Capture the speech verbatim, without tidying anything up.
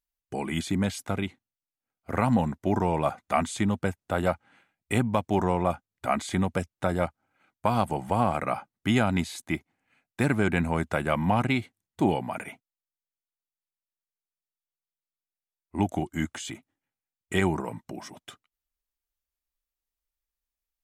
poliisimestari, Ramon Purola, tanssinopettaja, Ebba Purola, tanssinopettaja, Paavo Vaara, pianisti, terveydenhoitaja Mari, tuomari. Luku yksi. Euronpusut.